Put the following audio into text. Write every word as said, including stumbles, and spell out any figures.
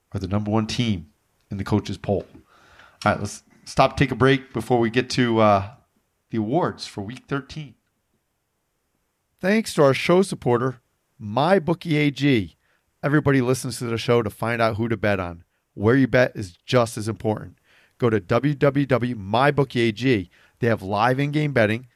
are the number one team in the coaches poll. All right, let's stop, take a break before we get to uh, the awards for week thirteen. Thanks to our show supporter, MyBookieAG. Everybody listens to the show to find out who to bet on. Where you bet is just as important. Go to w w w dot my bookie dot a g. They have live in-game betting,